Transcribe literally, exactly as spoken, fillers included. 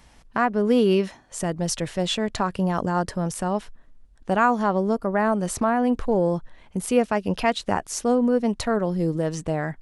"I believe," said Mister Fisher, talking out loud to himself, "that I'll have a look around the Smiling Pool and see if I can catch that slow-moving turtle who lives there.